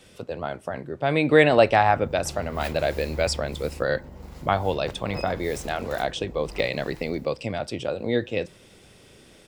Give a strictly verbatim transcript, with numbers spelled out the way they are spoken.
within my own friend group. I mean, granted, like I have a best friend of mine that I've been best friends with for my whole life, twenty-five years now, and we're actually both gay and everything. We both came out to each other when we were kids.